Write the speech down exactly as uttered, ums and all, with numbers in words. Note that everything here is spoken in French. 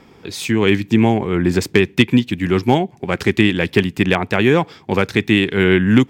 sur évidemment euh, les aspects techniques du logement. On va traiter la qualité de l'air intérieur, on va traiter euh, le